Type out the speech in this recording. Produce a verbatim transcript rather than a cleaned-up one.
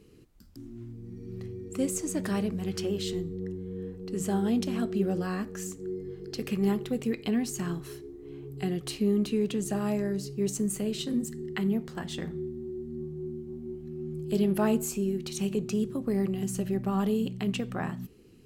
This is a guided meditation designed to help you relax, to connect with your inner self, and attune to your desires, your sensations, and your pleasure. It invites you to take a deep awareness of your body and your breath,